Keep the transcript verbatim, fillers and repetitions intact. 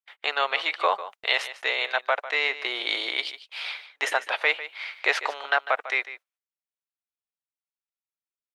en Nuevo México, este, en la parte de, de Santa Fe, que es como una parte